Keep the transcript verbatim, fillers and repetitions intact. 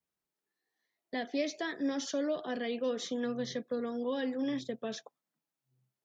La fiesta no sólo arraigó sino que se prolongó al lunes de Pascua.